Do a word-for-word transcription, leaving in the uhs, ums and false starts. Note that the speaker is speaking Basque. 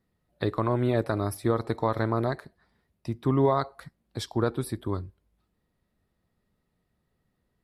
Ekonomia eta Nazioarteko Harremanak tituluak eskuratu zituen.